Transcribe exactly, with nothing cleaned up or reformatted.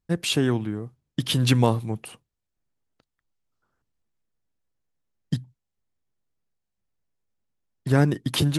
Hep şey oluyor. İkinci Mahmut. İ- Yani ikinci